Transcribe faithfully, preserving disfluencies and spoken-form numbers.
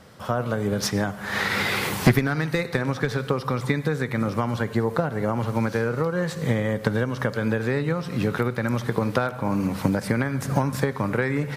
La diversidad. Y finalmente tenemos que ser todos conscientes de que nos vamos a equivocar, de que vamos a cometer errores, eh, tendremos que aprender de ellos y yo creo que tenemos que contar con Fundación ONCE, con REDI.